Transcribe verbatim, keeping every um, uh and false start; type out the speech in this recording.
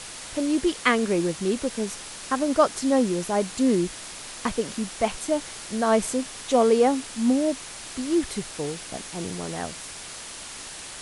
Can you be angry with me because, having got to know you as I do, I think you better, nicer, jollier, more beautiful than anyone else?